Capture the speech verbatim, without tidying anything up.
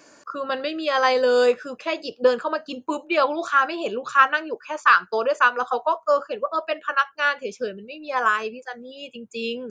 คือมันไม่มีอะไรเลย คือแค่หยิบเดินเข้ามากินปุ๊บเดียว ลูกค้าไม่เห็นลูกค้านั่งอยู่แค่ สาม โต๊ะด้วยซ้ำ แล้วเขาก็ เออ เห็นว่า เออ เป็นพนักงานเฉย ๆ มันไม่มีอะไรพี่ซันนี่ จริง ๆ